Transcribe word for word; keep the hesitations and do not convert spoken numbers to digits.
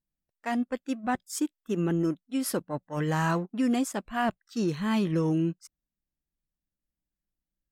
การปฏิบัติสิทธิมนุษย์อยู่สปป.ลาวอยู่ในสภาพขี้ห้ายลง